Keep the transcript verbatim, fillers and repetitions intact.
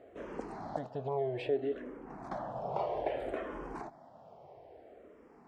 Beklediğim gibi bir şey değil.